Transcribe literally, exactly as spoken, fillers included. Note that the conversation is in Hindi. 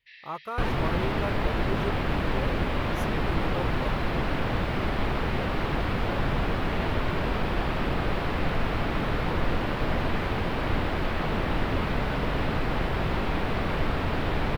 आकाशवाणी का टेलीविज़न प्रीमियर इसी दिनों हुआ।